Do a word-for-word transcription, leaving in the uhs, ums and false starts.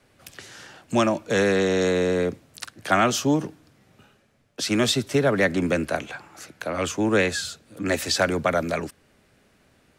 Bueno, eh, Canal Sur, si no existiera, habría que inventarla. Canal Sur es necesario para Andalucía.